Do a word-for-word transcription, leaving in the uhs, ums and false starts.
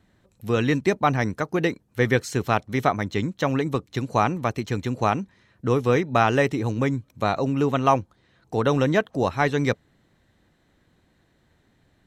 vừa liên tiếp ban hành các quyết định về việc xử phạt vi phạm hành chính trong lĩnh vực chứng khoán và thị trường chứng khoán đối với bà Lê Thị Hồng Minh và ông Lưu Văn Long, cổ đông lớn nhất của hai doanh nghiệp